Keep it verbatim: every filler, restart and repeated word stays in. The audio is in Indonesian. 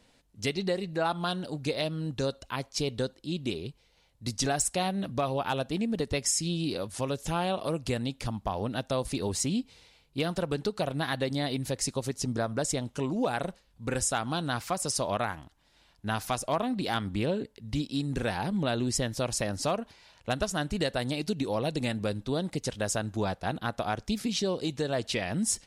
Jadi dari laman u g m dot a c dot i d dijelaskan bahwa alat ini mendeteksi volatile organic compound atau V O C yang terbentuk karena adanya infeksi covid sembilan belas yang keluar bersama nafas seseorang. Nafas orang diambil, diindra melalui sensor-sensor, lantas nanti datanya itu diolah dengan bantuan kecerdasan buatan atau artificial intelligence